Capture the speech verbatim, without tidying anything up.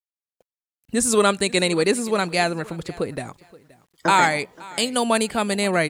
This is what I'm thinking anyway. This is what I'm gathering from what you're putting down. Okay. All right. Ain't no money coming in right